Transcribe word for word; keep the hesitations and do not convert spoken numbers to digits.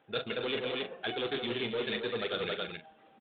Thus, metabolic alkalosis usually involves an excess of bicarbonate.